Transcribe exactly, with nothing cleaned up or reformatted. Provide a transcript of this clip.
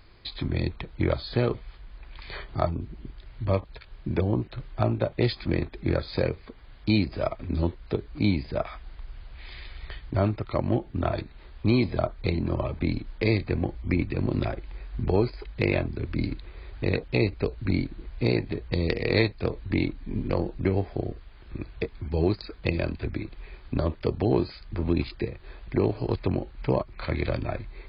estimate yourself, and, but don't underestimate yourself either, not either. なんとかもない。Neither A nor B。A でも B でもない。Both A and B。A と B。A で A と B の両方。Both A and B。Not both 部分して両方ともとは限らない。